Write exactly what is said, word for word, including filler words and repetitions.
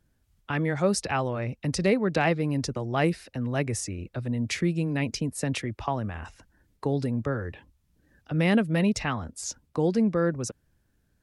I'm your host, Alloy, and today we're diving into the life and legacy of an intriguing nineteenth century polymath, Golding Bird. A man of many talents, Golding Bird was